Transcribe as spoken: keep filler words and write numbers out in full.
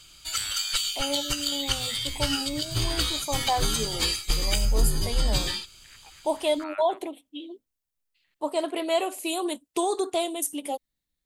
É, ficou muito fantasioso, não gostei não. Porque no outro filme, porque no primeiro filme tudo tem uma explicação.